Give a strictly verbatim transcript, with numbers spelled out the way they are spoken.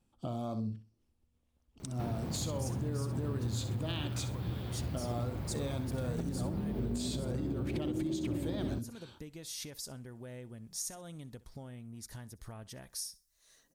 Um, uh, so there there is that, uh, and uh, you know, it's uh, either kind of feast or famine. What are some of the biggest shifts underway when selling and deploying these kinds of projects?